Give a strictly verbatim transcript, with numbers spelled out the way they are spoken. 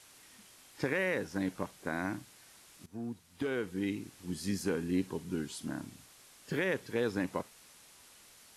Très important, vous devez vous isoler pour deux semaines. Très, très important.